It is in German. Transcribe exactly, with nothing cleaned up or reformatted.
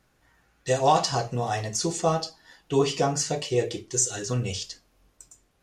Der Ort hat nur eine Zufahrt, Durchgangsverkehr gibt es also nicht.